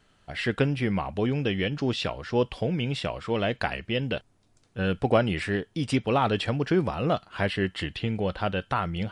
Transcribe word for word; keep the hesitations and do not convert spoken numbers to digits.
啊，是根据马伯庸的原著小说同名小说来改编的。呃，不管你是一集不落的全部追完了，还是只听过他的大名